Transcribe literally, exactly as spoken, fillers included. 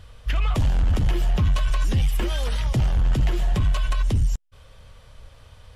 Come on. Let's go.